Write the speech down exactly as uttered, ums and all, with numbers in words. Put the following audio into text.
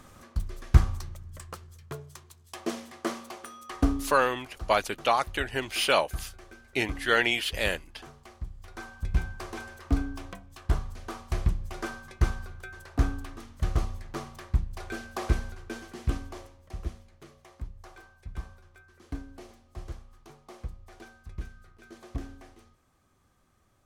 Confirmed by the Doctor himself in Journey's End.